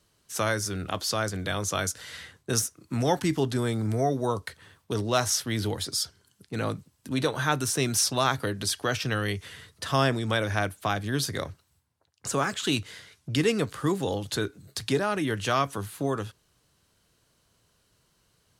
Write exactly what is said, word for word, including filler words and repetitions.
size and upsize and downsize. There's more people doing more work with less resources. You know, we don't have the same slack or discretionary time we might have had five years ago. So actually getting approval to, to get out of your job for four to